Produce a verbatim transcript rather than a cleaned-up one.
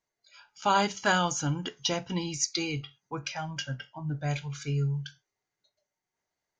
Five thousand Japanese dead were counted on the battlefield.